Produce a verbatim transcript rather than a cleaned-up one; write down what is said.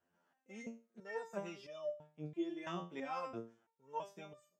E nessa região em que ele é ampliado, nós temos